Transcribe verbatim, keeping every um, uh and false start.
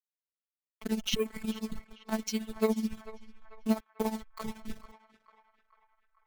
Один дом на полку.